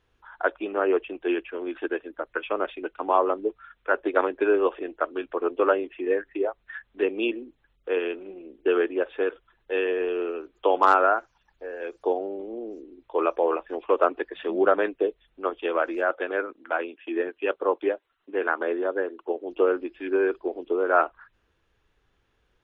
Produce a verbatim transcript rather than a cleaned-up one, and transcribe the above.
Aquí no hay ochenta y ocho mil setecientas personas, sino estamos hablando prácticamente de doscientas mil. Por tanto, la incidencia de mil eh, debería ser eh, tomada eh, con, con la población flotante, que seguramente nos llevaría a tener la incidencia propia de la media del conjunto del distrito y del conjunto de la